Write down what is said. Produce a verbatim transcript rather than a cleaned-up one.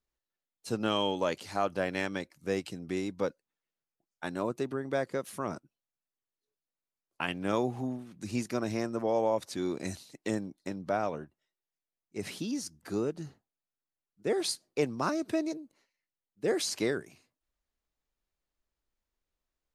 to know like how dynamic they can be, but I know what they bring back up front. I know who he's going to hand the ball off to in, in, in Ballard. If he's good, there's, in my opinion, they're scary.